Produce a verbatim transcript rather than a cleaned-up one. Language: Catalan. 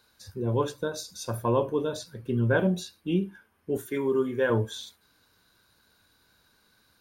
Llagostes cefalòpodes, equinoderms i ofiuroïdeus.